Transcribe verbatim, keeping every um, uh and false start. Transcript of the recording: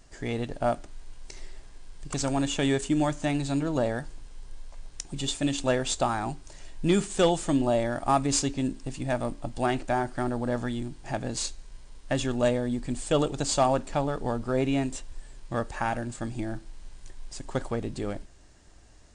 created up because I want to show you a few more things under layer. We just finished layer style. New fill from layer. Obviously, you can, if you have a, a blank background or whatever you have as as your layer, you can fill it with a solid color or a gradient or a pattern from here. It's a quick way to do it.